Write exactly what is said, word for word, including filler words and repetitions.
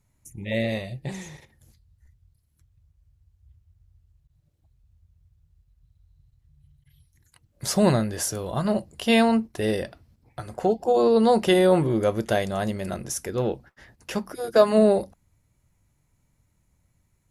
ねえ。そうなんですよ。あの、軽音って、あの、高校の軽音部が舞台のアニメなんですけど、曲がも